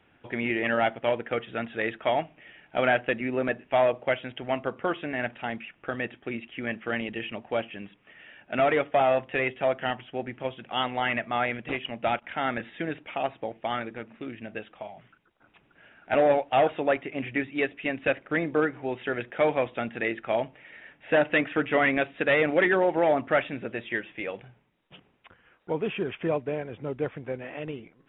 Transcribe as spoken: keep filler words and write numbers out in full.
welcome you to interact with all the coaches on today's call. I would ask that you limit follow-up questions to one per person, and if time permits, please queue in for any additional questions. An audio file of today's teleconference will be posted online at Maui Invitational dot com as soon as possible following the conclusion of this call. I'd also like to introduce E S P N's Seth Greenberg, who will serve as co-host on today's call. Seth, thanks for joining us today, and what are your overall impressions of this year's field? Well, this year's field, Dan, is no different than any